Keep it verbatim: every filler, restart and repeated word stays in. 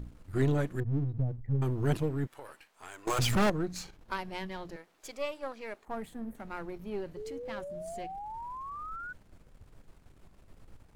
Greenlight Reviews dot com Rental Report. I'm Les Roberts. I'm Ann Elder. Today you'll hear a portion from our review of the two thousand six